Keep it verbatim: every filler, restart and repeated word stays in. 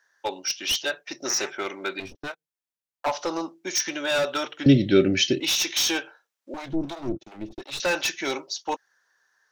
olmuştu işte. Fitness yapıyorum dedi işte. Haftanın üç günü veya dört günü gidiyorum işte. İş çıkışı uydurdum. İşte işten çıkıyorum. Spor